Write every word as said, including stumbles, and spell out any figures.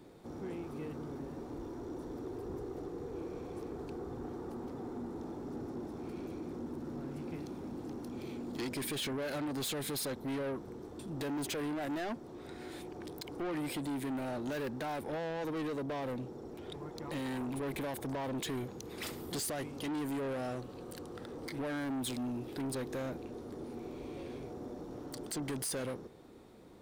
Pretty good. Uh, you can. You can fish right under the surface like we are demonstrating right now, or you could even uh, let it dive all the way to the bottom work and work it off the bottom too, just like any of your uh, worms and things like that. It's a good setup.